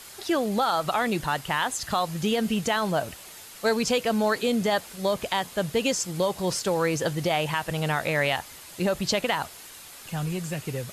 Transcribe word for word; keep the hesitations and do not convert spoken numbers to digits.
You'll love our new podcast called the D M V Download, where we take a more in-depth look at the biggest local stories of the day happening in our area. We hope you check it out. County Executive